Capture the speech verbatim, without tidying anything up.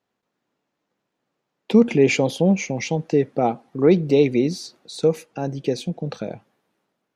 Toutes les chansons sont chantées par Rick Davies, sauf indication contraire.